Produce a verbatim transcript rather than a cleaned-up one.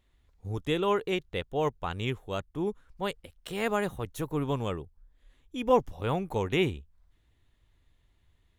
হোটেলৰ এই টেপৰ পানীৰ সোৱাদটো মই একেবাৰে সহ্য কৰিব নোৱাৰোঁ, ই বৰ ভয়ংকৰ দেই।